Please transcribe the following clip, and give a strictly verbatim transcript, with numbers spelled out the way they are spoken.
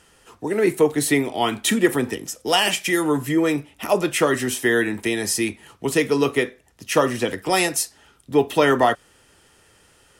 We're going to be focusing on two different things. Last year, reviewing how the Chargers fared in fantasy. We'll take a look at the Chargers at a glance, a little player by